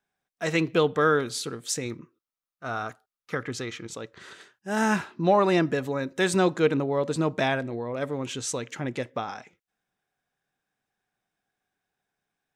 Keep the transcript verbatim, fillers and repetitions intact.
I think Bill Burr's sort of same uh, characterization is like, ah, morally ambivalent. There's no good in the world. There's no bad in the world. Everyone's just like trying to get by.